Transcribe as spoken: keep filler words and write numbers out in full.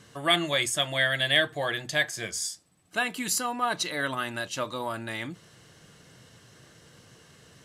a runway somewhere in an airport in Texas. Thank you so much, airline that shall go unnamed.